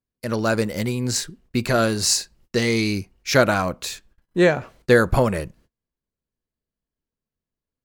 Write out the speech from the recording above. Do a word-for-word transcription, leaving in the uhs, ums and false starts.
in eleven innings because they shut out yeah. their opponent.